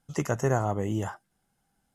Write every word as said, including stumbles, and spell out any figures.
Zutik atera gabe ia.